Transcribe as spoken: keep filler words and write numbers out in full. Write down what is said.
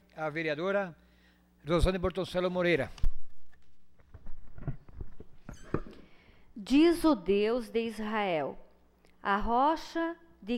A vereadora Rosane Bortoncelo Moreira. Diz o Deus de Israel, a rocha